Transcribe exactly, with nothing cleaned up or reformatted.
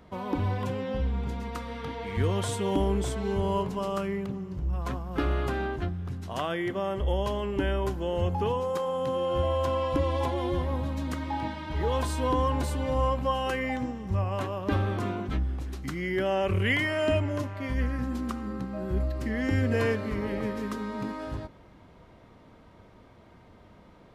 Jos on suomailla aivan onneuvoton, jos on suomailla ja riemukin nyt kyyneliin.